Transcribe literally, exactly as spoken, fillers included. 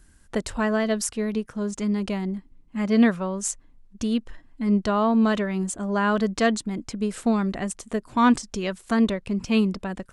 The twilight obscurity closed in again. At intervals, deep and dull mutterings allowed a judgment to be formed as to the quantity of thunder contained by the